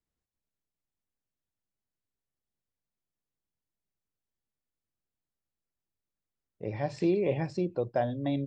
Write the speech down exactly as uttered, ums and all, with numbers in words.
Es así, es así, totalmente.